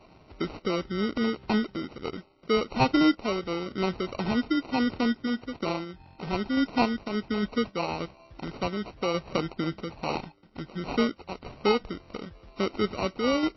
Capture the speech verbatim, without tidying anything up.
The statement may emphasis the cabinet table measures one hundred ten centimeters long, one hundred ten centimeters wide, and seventy-four centimeters high, and consists of four pieces. It is ideal